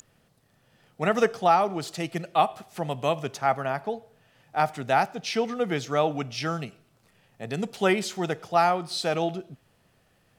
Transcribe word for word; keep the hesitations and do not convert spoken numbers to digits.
Whenever the cloud was taken up from above the tabernacle, after that the children of Israel would journey, and in the place where the cloud settled,